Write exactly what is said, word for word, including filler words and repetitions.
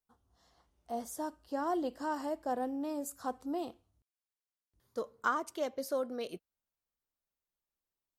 ایسا کیا لکھا ہے کرن نے اس خط میں؟ تو آج کے ایپیسوڈ میں